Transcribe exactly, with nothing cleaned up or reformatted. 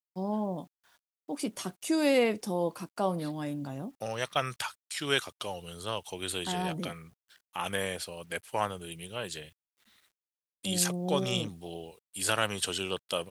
어. 혹시 다큐에 더 가까운 영화인가요? 어 약간 다큐에 가까우면서 거기서 이제 아 네. 약간 안에서 내포하는 의미가 이제 이 사건이 오. 뭐 이 사람이 저질렀다